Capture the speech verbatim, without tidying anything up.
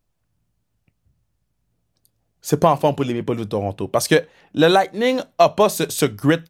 c'est pas en forme pour les Maple Leafs de Toronto. Parce que le Lightning n'a pas ce, ce grit